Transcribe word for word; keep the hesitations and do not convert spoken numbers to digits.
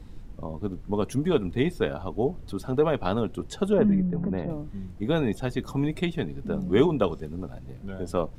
어, 그래도 뭔가 준비가 좀 돼 있어야 하고 좀 상대방의 반응을 좀 쳐줘야 되기 음, 때문에 그쵸. 이거는 사실 커뮤니케이션이거든. 음. 외운다고 되는 건 아니에요. 네. 그래서